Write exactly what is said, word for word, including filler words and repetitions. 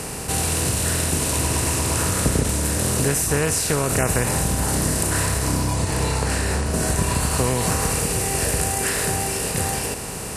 This is Shua Cafe. Oh.